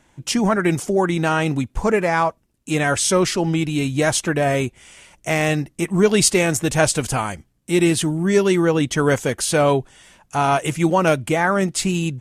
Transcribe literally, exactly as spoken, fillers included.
two hundred forty-nine. We put it out in our social media yesterday, and it really stands the test of time. It is really, really terrific. So uh, if you want a guaranteed